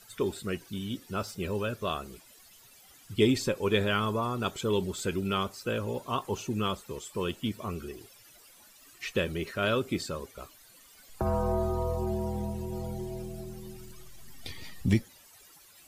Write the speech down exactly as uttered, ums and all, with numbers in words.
s tou smrtí na sněhové pláni. Děj se odehrává na přelomu sedmnáctého a osmnáctého století v Anglii. Čte Michael Kyselka. Vy,